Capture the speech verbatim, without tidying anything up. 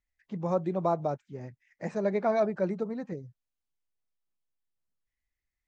कि बहुत दिनों बाद बात किया है, ऐसा लगेगा अभी कल ही तो मिले थे.